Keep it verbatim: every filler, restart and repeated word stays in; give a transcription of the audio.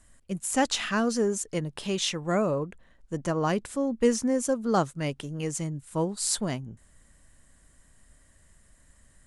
In such houses in Acacia Road, the delightful business of lovemaking is in full swing.